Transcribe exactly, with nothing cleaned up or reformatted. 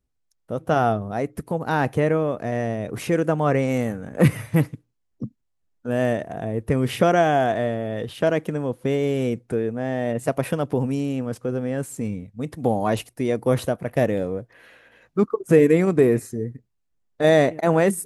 Total. Aí tu com... Ah, quero é, o cheiro da morena. Né? Aí tem o chora, é, chora aqui no meu peito, né? Se apaixona por mim, umas coisas meio assim. Muito bom, acho que tu ia gostar pra caramba. Nunca usei nenhum desse. É, é um